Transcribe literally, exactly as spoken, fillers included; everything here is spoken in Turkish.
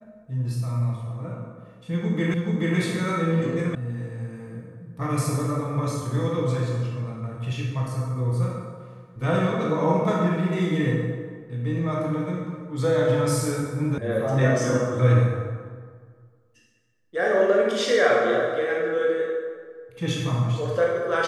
Hindistan'dan sonra. Şimdi bu, bir, bu Birleşik Arap Emirlikleri e, parası var, adam bastırıyor. O da uzay çalışmalarına keşif maksatında olsa. Daha iyi oldu. Bu Avrupa Birliği ile ilgili e, benim hatırladığım uzay ajansının da evet, evet. uzayda. Yani onlarınki şey abi ya, genelde böyle keşif amaçlı ortaklıklar